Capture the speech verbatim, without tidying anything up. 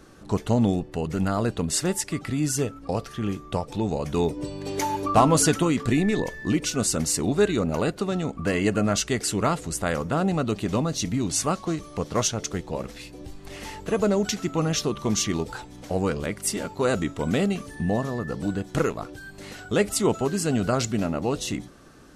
Kotonu pod naletom svetske krize otkrili toplu vodu. Tamo se to i primilo. Lično sam se uverio na letovanju da je jedan naš keks u rafu stajao danima dok je domaći bio u svakoj potrošačkoj korpi. Treba naučiti po nešto od komšiluka. Ovo je lekcija koja bi po meni morala da bude prva. Lekciju o podizanju dažbina na voće i